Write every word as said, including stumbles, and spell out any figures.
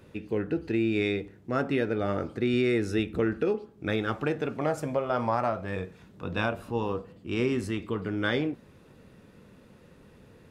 equal to three a மாத்தி எழுதலாம் three a is equal to nine அப்படியே திருப்பினா சிம்பல்லாம் மாறாது இப்போ therefore a is equal to nine